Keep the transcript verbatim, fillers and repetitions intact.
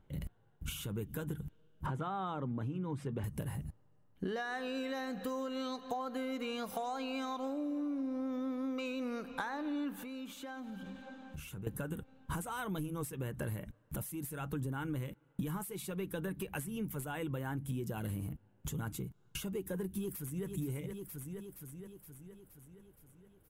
शब कद्र हजार महीनों से बेहतर है। लैलतुल क़द्र खैरुम मिन अल्फि शहर, शब कद्र हजार महीनों से बेहतर है। तफसीर सिरातुल जनान में है, यहाँ से शब कद्र के अजीम फजाइल बयान किए जा रहे हैं। चुनाचे शब कद्र की एक फजीलत ये है, एक फजीलत एक फजीलत एक फजीलत एक फजीलत